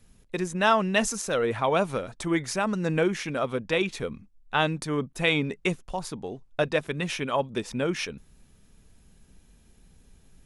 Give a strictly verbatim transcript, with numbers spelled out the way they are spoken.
It is now necessary, however, to examine the notion of a datum and to obtain, if possible, a definition of this notion.